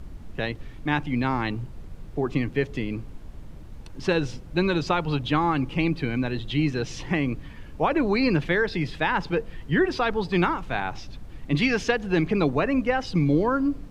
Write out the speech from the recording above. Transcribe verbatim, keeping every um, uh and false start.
Okay, Matthew nine, fourteen and fifteen. It says, then the disciples of John came to him, that is Jesus, saying, why do we and the Pharisees fast, but your disciples do not fast? And Jesus said to them, can the wedding guests mourn